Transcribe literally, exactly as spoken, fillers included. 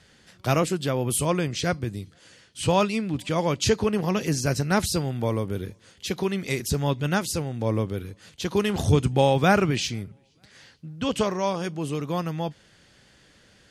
قرار شد جواب سوال رو امشب بدیم. سوال این بود که آقا چه کنیم حالا عزت نفسمون بالا بره، چه کنیم اعتماد به نفسمون بالا بره، چه کنیم خودباور بشیم. دو تا راه بزرگان ما